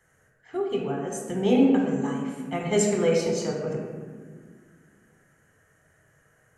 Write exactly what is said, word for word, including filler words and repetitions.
Who he was, the meaning of his life, and his relationship with